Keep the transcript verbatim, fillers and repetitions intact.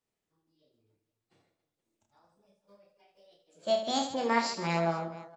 Все песни Маршмеллоу.